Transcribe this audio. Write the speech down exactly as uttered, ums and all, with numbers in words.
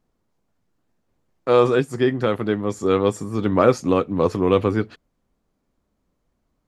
Das ist echt das Gegenteil von dem, was, äh, was zu den meisten Leuten in Barcelona passiert.